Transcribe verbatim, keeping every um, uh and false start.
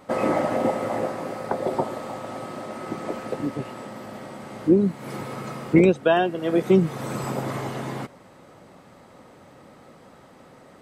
Bring, bring his bag and everything.